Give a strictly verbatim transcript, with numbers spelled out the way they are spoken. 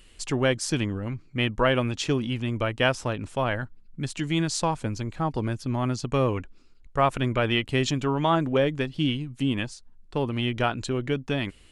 Mister Wegg's sitting room, made bright on the chilly evening by gaslight and fire, Mister Venus softens and compliments him on his abode, profiting by the occasion to remind Wegg that he, Venus, told him he had gotten to a good thing.